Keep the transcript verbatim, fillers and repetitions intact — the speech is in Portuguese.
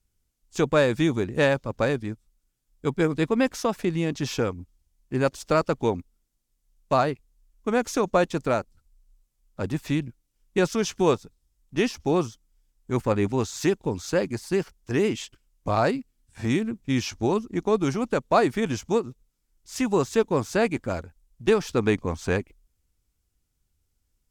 Seu pai é vivo? Ele, é, papai é vivo. Eu perguntei, como é que sua filhinha te chama? Ele te trata como? Pai. Como é que seu pai te trata? Ah, de filho. E a sua esposa? De esposo. Eu falei, você consegue ser três? Pai, filho e esposo? E quando junto é pai, filho e esposo? Se você consegue, cara, Deus também consegue.